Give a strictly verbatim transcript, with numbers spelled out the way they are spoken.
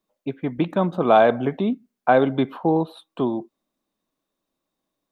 If he becomes a liability, I will be forced to